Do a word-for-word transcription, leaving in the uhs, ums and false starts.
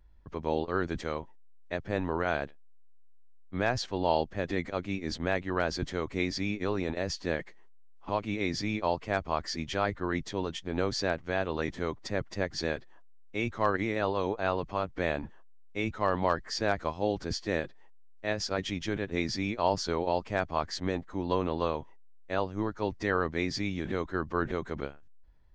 Pabol Erthito, Epen Marad. Masfalal pedig ugi is Magurazato kz ilian estek, Hagi az al kapoxi jikari tulaj nanosat vadalatok tep tekzet, akar elo alapot ban, akar mark saka holtasted, sig judat az also al kapox mint kulonalo, el hurkult darab az yudoker berdokaba.